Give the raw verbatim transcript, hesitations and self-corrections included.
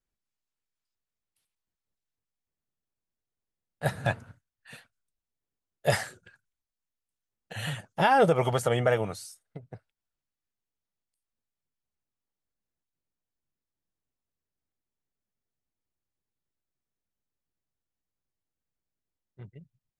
Ah, no te preocupes, también vale algunos. Ujú.